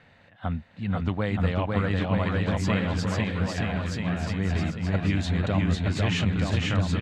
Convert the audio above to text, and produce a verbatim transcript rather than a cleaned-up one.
And, you know, and the way and they the operate, the way they operate, it's really abusing a dominant position.